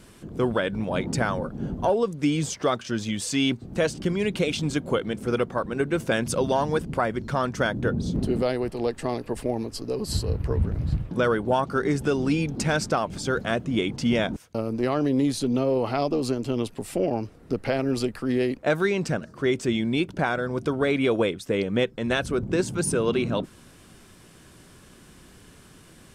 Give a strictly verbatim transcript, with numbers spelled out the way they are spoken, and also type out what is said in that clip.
the Red and White Tower. All of these structures you see test communications equipment for the Department of Defense along with private contractors. To evaluate the electronic performance of those uh, programs. Larry Walker is the lead test officer at the A T F. Uh, the Army needs to know how those antennas perform, the patterns they create. Every antenna creates a unique pattern with the radio waves they emit, and that's what this facility helps.